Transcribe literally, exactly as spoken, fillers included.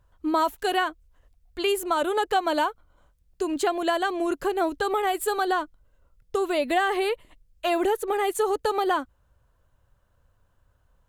माफ करा. प्लीज मारू नका मला. तुमच्या मुलाला मूर्ख नव्हतं म्हणायचं मला. तो वेगळा आहे एवढंच म्हणायचं होतं मला.